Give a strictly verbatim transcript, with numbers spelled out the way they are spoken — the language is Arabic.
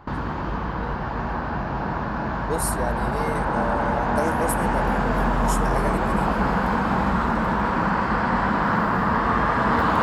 بص يعني ايه، آه، تامر حسني ما- مش من الاغاني الجديده.